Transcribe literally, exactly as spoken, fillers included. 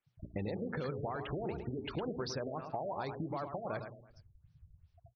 and enter code bar twenty to get twenty percent off all I Q Bar products